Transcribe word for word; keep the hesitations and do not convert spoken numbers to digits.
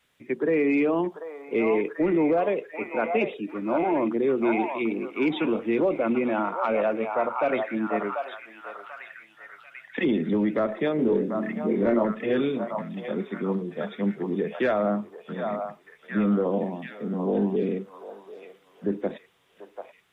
Este predio, eh, un lugar estratégico, ¿no? Creo que eh, eso los llevó también a, a despertar ese interés. Sí, la ubicación del de Gran Hotel me parece que es una ubicación privilegiada, eh, viendo el nivel de, de estación